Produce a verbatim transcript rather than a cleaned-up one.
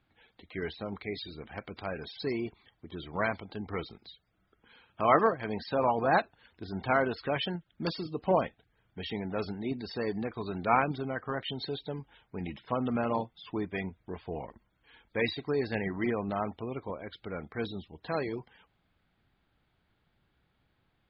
to cure some cases of hepatitis C, which is rampant in prisons. However, having said all that, this entire discussion misses the point. Michigan doesn't need to save nickels and dimes in our correction system. We need fundamental, sweeping reform. Basically, as any real non-political expert on prisons will tell you,